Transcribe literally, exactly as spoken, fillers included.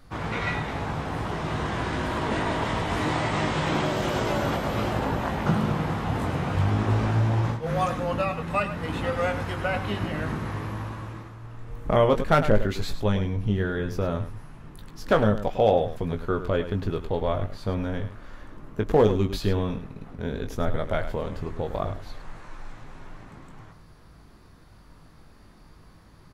Water going down the pipe in case you ever have to get back in there. Uh, what the contractor's explaining here is uh, it's covering up the hole from the curb pipe into the pull box. So when they they pour the loop sealant, it's not going to backflow into the pull box.